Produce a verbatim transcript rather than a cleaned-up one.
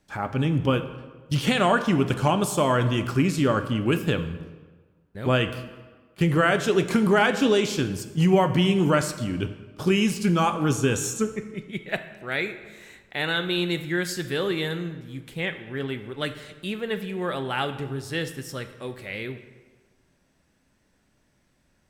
happening, but you can't argue with the Commissar and the Ecclesiarchy with him. Nope. Like, congratula- congratulations, you are being rescued. Please do not resist. Yeah, right? And I mean, if you're a civilian, you can't really, like, even if you were allowed to resist, it's like, okay,